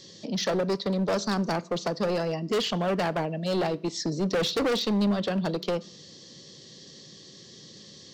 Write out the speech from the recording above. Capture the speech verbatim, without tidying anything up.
انشالله بتونیم باز هم در فرصت‌های آینده شما رو در برنامه لایو سوزی داشته باشیم. نیما جان، حالا که